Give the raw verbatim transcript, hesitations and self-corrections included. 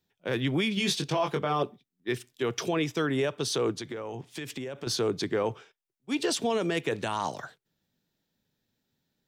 Uh, we used to talk about, if you know, twenty, thirty episodes ago, fifty episodes ago, we just want to make a dollar.